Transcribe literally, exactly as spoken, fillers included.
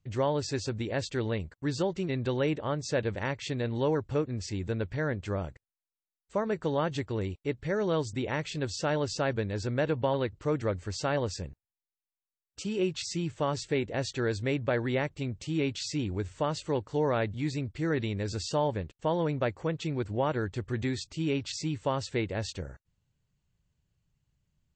hydrolysis of the ester link, resulting in delayed onset of action and lower potency than the parent drug. Pharmacologically, it parallels the action of psilocybin as a metabolic prodrug for psilocin. T H C phosphate ester is made by reacting T H C with phosphoryl chloride using pyridine as a solvent, following by quenching with water to produce T H C phosphate ester.